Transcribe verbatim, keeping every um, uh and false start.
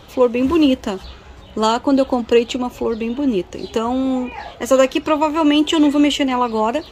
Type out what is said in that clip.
flor bem bonita. Lá quando eu comprei tinha uma flor bem bonita. Então, essa daqui provavelmente eu não vou mexer nela agora.